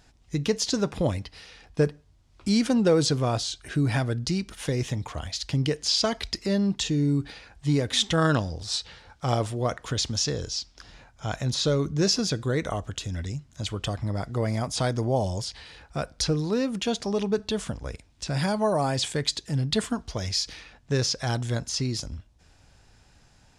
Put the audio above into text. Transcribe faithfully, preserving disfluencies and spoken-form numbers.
It gets to the point that even those of us who have a deep faith in Christ can get sucked into the externals of what Christmas is. Uh, and so this is a great opportunity, as we're talking about going outside the walls, uh, to live just a little bit differently, to have our eyes fixed in a different place this Advent season.